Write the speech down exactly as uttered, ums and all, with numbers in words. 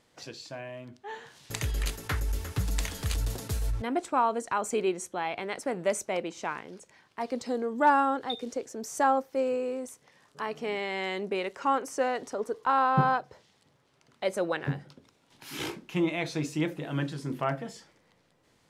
It's a shame. Number twelve is L C D display, and that's where this baby shines. I can turn around, I can take some selfies, I can be at a concert, tilt it up. It's a winner. Can you actually see if the image is in focus?